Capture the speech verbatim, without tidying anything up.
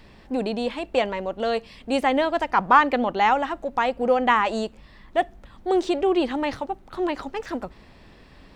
อยู่ดีๆให้เปลี่ยนใหม่หมดเลยดีไซเนอร์ก็จะกลับบ้านกันหมดแล้วแล้วถ้ากูไปกูโดนด่าอีกแล้วมึงคิดดูดิทำไมเขาแบบทำไมเขาไม่ทำกับ